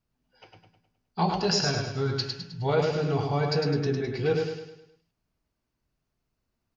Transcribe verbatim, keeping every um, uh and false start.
Auch deshalb wird Wolfe noch heute mit dem Begriff